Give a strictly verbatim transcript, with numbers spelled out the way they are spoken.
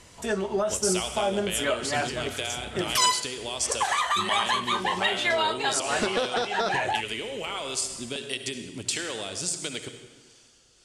less than South five Alabama minutes ago. Or something yeah, like that. And Iowa State lost to Miami. You're welcome. You're like, oh wow, this, but it didn't materialize. This has been the